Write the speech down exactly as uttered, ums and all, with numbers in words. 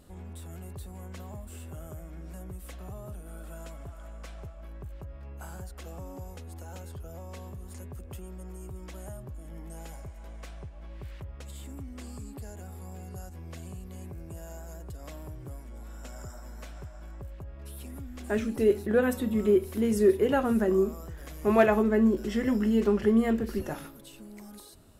Turn it to an ocean, let me float around. Eyes closed, eyes closed, like we're dreaming even when we're not. You and me got a whole other meaning, I don't know how. Ajouter le reste du lait, les œufs et la rhum vanille. Bon, moi la rhum vanille, je l'ai oublié, donc je l'ai mis un peu plus tard.